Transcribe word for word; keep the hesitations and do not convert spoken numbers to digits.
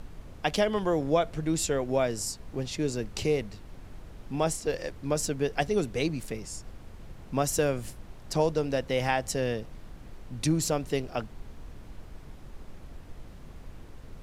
I can't remember what producer it was when she was a kid. Must have, must have been, I think it was Babyface. Must have told them that they had to do something, a